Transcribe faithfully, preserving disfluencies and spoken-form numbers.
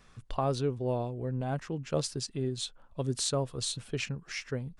of positive law where natural justice is of itself a sufficient restraint.